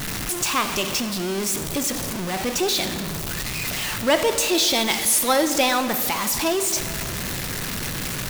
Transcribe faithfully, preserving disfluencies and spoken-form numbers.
tactic to use is repetition. Repetition slows down the fast-paced